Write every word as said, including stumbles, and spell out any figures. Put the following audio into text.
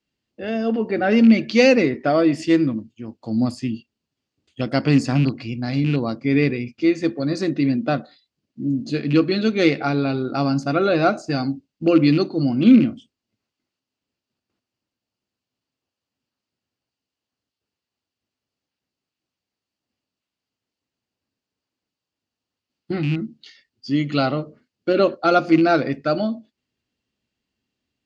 Eh, porque nadie me quiere, estaba diciéndome. Yo, ¿cómo así? Yo acá pensando que nadie lo va a querer, es que se pone sentimental. Yo, yo pienso que al, al avanzar a la edad se van volviendo como niños. Ujú. Sí, claro. Pero a la final estamos